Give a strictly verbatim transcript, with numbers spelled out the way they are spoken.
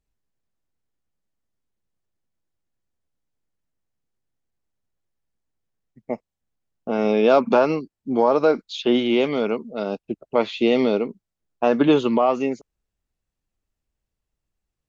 Ee, ya ben bu arada şey yiyemiyorum. E, kırkbaş yiyemiyorum. Yani biliyorsun bazı